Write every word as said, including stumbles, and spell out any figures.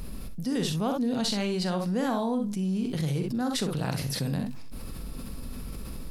Dus wat nu als jij jezelf wel die reep melkchocolade gaat gunnen?